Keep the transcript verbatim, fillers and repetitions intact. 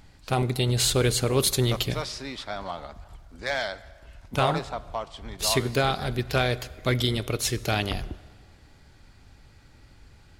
там, где не ссорятся родственники, там всегда обитает богиня процветания.